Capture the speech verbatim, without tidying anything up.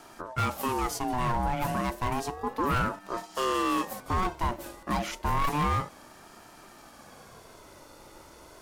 a França vai uma referência cultural, porque conta a história